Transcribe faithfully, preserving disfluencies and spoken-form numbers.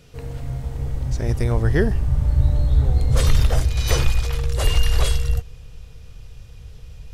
Is there anything over here?